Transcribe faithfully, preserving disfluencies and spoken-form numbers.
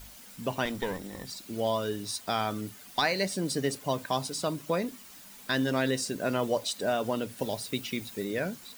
behind doing this was um, I listened to this podcast at some point, and then I listened and I watched uh, one of Philosophy Tube's videos,